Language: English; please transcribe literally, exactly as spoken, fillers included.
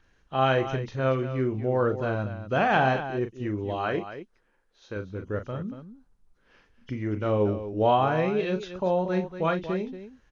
"I can tell you more than that, if you like," said the Gryphon. "Do you know why it's called a whiting?"